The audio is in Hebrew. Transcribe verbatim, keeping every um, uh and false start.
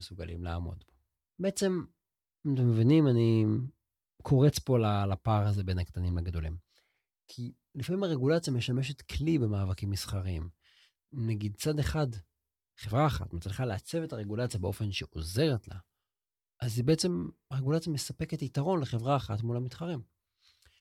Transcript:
מסוגלים לעמוד בו. בעצם, אם אתם מבינים, אני קורץ פה לפער הזה בין הקטנים לגדולים. כי לפעמים הרגולציה משמשת כלי במאבקים מסחריים. נגיד צד אחד, חברה אחת, מצליחה לעצב את הרגולציה באופן שעוזרת לה, אז היא בעצם, הרגולציה מספקת יתרון לחברה אחת מול המתחרים.